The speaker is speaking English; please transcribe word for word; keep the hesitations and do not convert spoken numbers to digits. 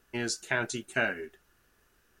is county code.